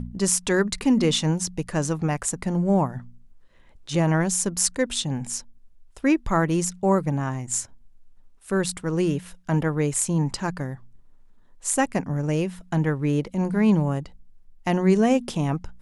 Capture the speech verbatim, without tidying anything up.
disturbed conditions because of Mexican War, generous subscriptions, three parties organize, first relief under Racine Tucker, second relief under Reed and Greenwood, and relay camp